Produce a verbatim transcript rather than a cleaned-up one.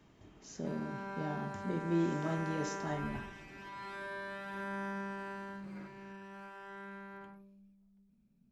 So ya maybe in one year's time lah.